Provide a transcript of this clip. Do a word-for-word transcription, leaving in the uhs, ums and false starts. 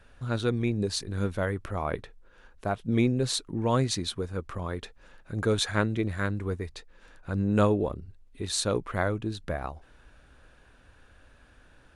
has a meanness in her very pride. That meanness rises with her pride and goes hand in hand with it, and no one is so proud as Belle.